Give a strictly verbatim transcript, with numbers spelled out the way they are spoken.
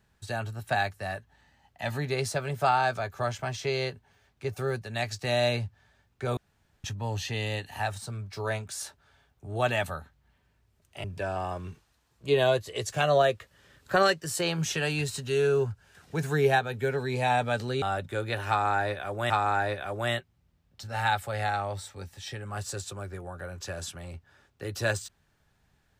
It's down to the fact that every day seventy-five, I crush my shit, get through it the next day, go bullshit, have some drinks, whatever. And, um, you know, it's it's kind of like kind of like the same shit I used to do with rehab. I'd go to rehab, I'd leave, I'd go get high. I went high. I went to the halfway house with the shit in my system like they weren't going to test me. They tested